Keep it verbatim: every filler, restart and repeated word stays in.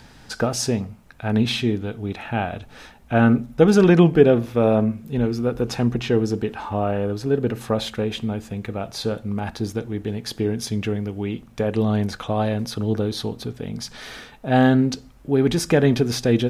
discussing an issue that we'd had. And there was a little bit of, um, you know, it was that the temperature was a bit high. There was a little bit of frustration, I think, about certain matters that we've been experiencing during the week, deadlines, clients, and all those sorts of things. And we were just getting to the stage,